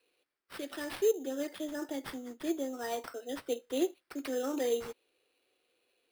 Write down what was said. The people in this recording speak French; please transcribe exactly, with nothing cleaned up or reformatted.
Ces principes de représentativité devraient être respectés tout au long de l'existence.